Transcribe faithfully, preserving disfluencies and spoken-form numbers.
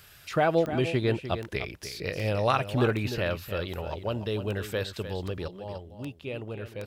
Travel, Travel Michigan, Michigan updates. updates. And a lot of communities have, uh, you know, a one-day winter festival, maybe a long weekend winter festival.